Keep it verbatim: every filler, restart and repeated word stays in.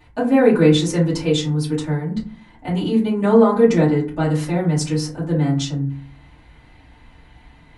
A very gracious invitation was returned, and the evening no longer dreaded by the fair mistress of the mansion.